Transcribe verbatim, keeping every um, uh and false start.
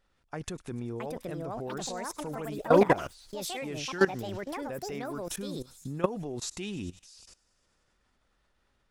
I took the mule, took the and, mule the horse, and the horse for what he owed us. He assured, he assured me that they were two, that they noble, were two steeds. noble steeds.